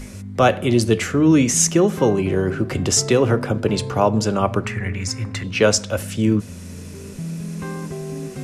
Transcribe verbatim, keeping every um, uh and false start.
But it is the truly skillful leader who can distill her company's problems and opportunities into just a few